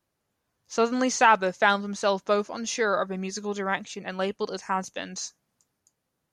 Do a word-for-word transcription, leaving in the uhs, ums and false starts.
Suddenly Sabbath found themselves both unsure of their musical direction and labelled as has-beens.